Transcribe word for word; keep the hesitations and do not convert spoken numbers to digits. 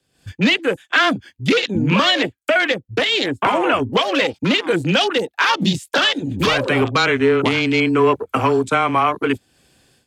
Nigga, I'm getting money, thirty bands on a Rolex. Niggas know that I be stunting. The thing about it is, you ain't even know it the whole time. I really